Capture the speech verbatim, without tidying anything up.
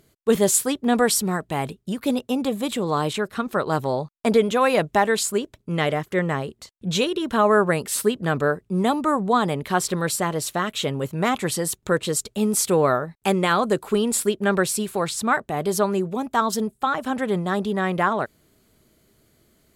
With a Sleep Number Smart Bed, you can individualize your comfort level and enjoy a better sleep night after night. J D Power ranks Sleep Number number one in customer satisfaction with mattresses purchased in-store. And now the Queen Sleep Number C four Smart Bed is only one thousand five hundred ninety-nine dollars.